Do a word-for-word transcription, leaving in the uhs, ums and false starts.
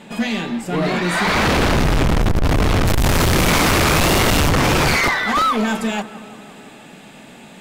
fans. I'm right. I think we have to ask